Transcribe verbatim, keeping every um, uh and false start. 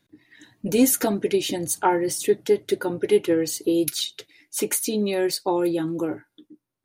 These competitions are restricted to competitors aged sixteen years or younger.